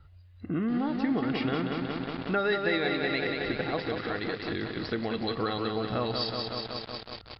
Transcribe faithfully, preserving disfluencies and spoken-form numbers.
Mm, not too much, no. No, they, they, they make it to the house they were trying to get to, because they wanted to look around their old house.